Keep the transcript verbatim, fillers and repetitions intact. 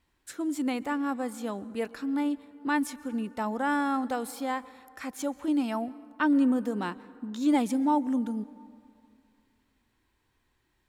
सोमजिनाय दाङाबाजियाव बेरखांनाय मानसिफोरनि दावराव दावसिया खाथियाव फैनायाव आंनि मोदोमा गिनायजों मावग्लुंदों।